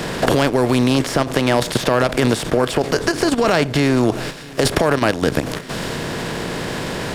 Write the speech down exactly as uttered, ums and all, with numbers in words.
point where we need something else to start up in the sports world. This is what I do as part of my living.